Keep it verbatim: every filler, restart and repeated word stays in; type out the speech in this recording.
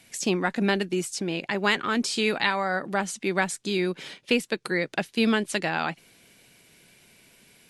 team recommended these to me. I went onto our Recipe Rescue Facebook group a few months ago.